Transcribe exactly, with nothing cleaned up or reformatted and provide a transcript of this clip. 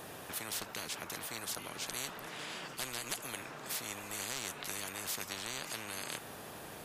ألفين وستة عشر حتى ألفين وسبعة وعشرين أن نأمل في نهاية يعني الاستراتيجية أن